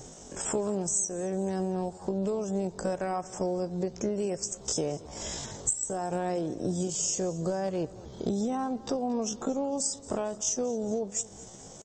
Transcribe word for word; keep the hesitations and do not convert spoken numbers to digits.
фон современного художника Рафаэля Бетлевски «Сарай еще горит». Ян Томаш Гросс прочел в общем